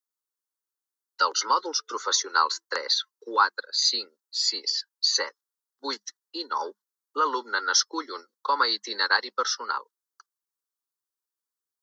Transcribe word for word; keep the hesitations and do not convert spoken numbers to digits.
Dels mòduls professionals tres, quatre, cinc, sis, set, vuit i nou, l'alumne n'escull un com a itinerari personal.